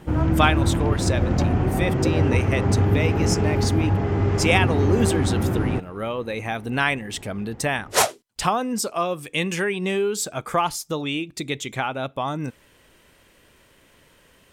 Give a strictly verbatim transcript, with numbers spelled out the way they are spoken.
Final score seventeen to fifteen. They head to Vegas next week. Seattle, losers of three in a row. They have the Niners coming to town. Tons of injury news across the league to get you caught up on.